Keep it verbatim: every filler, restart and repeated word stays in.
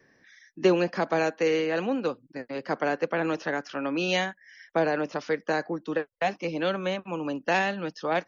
de un escaparate al mundo, de un escaparate para nuestra gastronomía, para nuestra oferta cultural, que es enorme, monumental, nuestro arte,